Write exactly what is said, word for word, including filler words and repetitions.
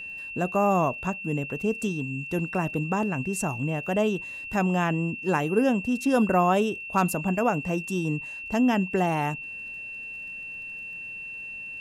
แล้วก็พักอยู่ในประเทศจีนจนกลายเป็นบ้านหลังที่สองเนี่ยก็ได้ทำงานหลายเรื่องที่เชื่อมร้อยความสัมพันธ์ระหว่างไทยจีนทั้งงานแปล